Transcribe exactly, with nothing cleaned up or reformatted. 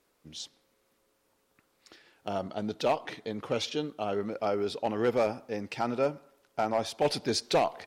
Um, and the duck in question, I, rem- I was on a river in Canada, and I spotted this duck